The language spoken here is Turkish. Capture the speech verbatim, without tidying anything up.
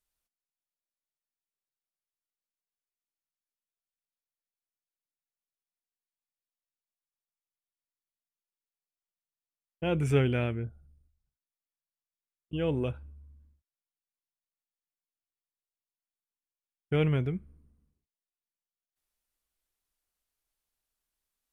Hadi söyle abi. Yolla. Görmedim.